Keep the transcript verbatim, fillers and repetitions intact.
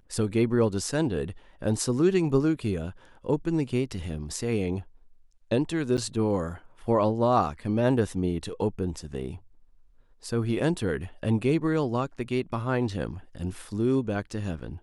So Gabriel descended, and saluting Bulukiya, opened the gate to him, saying, Enter this door, for Allah commandeth me to open to thee. So he entered, and Gabriel locked the gate behind him, and flew back to heaven.